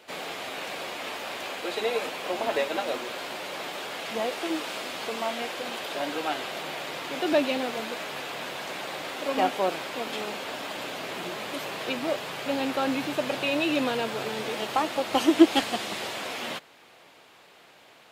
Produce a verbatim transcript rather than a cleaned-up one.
Terus ini rumah ada yang kena nggak Bu? Ya itu rumahnya itu. Dan rumahnya? Itu bagian apa Bu? Rumah. Dapur. Dapur. Terus Ibu dengan kondisi seperti ini gimana Bu nanti? Ya, takut.